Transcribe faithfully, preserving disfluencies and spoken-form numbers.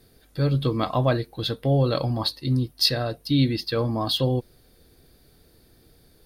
Pöördume avalikkuse poole omast initsiatiivist ja oma soovist